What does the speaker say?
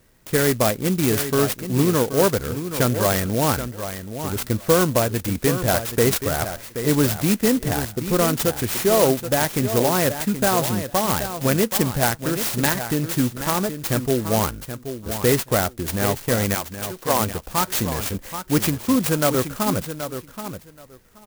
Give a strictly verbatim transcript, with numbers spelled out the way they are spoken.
carried by India's first lunar orbiter, Chandrayaan one. It was confirmed by the Deep Impact spacecraft. It was Deep Impact that put on such a show back in July of two thousand five when its impactor smacked into Comet Tempel one. The spacecraft is now carrying out two-pronged epoxy mission, which includes another comet.